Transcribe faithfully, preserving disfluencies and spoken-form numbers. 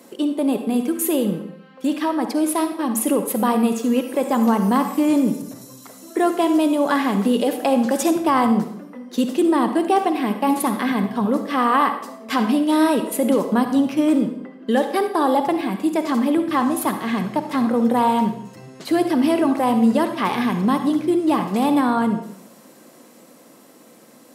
อินเทอร์เน็ตในทุกสิ่งที่เข้ามาช่วยสร้างความสะดวกสบายในชีวิตประจำวันมากขึ้นโปรแกรมเมนูอาหารดี เอฟ เอ็ม ก็เช่นกันคิดขึ้นมาเพื่อแก้ปัญหาการสั่งอาหารของลูกค้าทำให้ง่ายสะดวกมากยิ่งขึ้นลดขั้นตอนและปัญหาที่จะทำให้ลูกค้าไม่สั่งอาหารกับทางโรงแรมช่วยทำให้โรงแรมมียอดขายอาหารมากยิ่งขึ้นอย่างแน่นอน